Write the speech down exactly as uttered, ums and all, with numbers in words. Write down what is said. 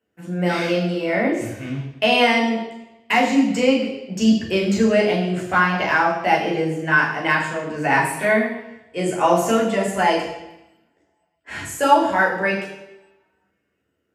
million years. Mm-hmm. And as you dig deep into it and you find out that it is not a natural disaster, is also just like so heartbreak